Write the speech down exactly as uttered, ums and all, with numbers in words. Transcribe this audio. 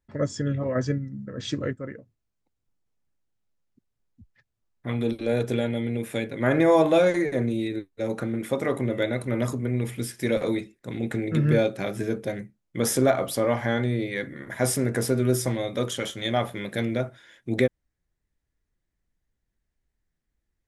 خمس سنين هو عايزين نمشيه بأي طريقة. الحمد لله طلعنا منه فايدة، مع اني هو والله يعني لو كان من فترة كنا بعناه كنا ناخد منه فلوس كتيرة قوي، كان ممكن نجيب مهم. بيها تعزيزات تانية. بس لا بصراحة يعني حاسس ان كاسادو لسه ما نضجش عشان يلعب في المكان ده.